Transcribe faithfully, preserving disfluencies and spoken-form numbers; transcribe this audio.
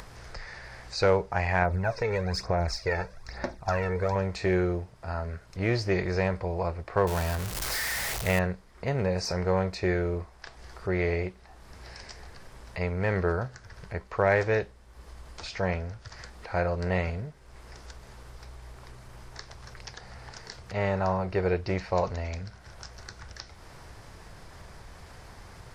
So I have nothing in this class yet. I am going to um, use the example of a program, and in this I'm going to create a member, a private string titled name, and I'll give it a default name.